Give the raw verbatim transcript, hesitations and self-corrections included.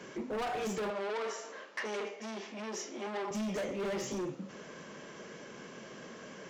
What is the most creative use emoji that you have seen?